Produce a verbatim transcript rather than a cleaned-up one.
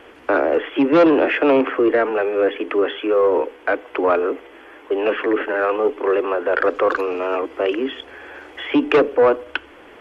Uh, si bé això no influirà en la meva situació actual, no solucionarà el meu problema de retorn al país, sí que pot